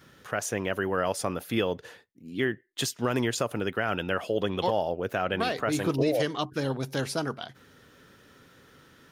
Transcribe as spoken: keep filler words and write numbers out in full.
pressing everywhere else on the field, you're just running yourself into the ground and they're holding the or, ball without any right, pressing. You could leave him up there with their center back.